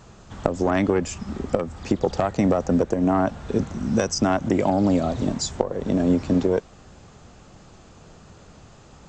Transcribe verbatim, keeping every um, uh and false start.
of language of people talking about them, but they're not, it, that's not the only audience for it. You know, you can do it